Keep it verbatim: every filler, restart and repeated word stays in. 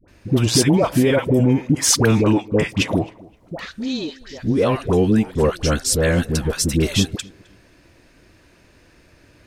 De segunda-feira como um escândalo ético. We are calling for a transparent investigation.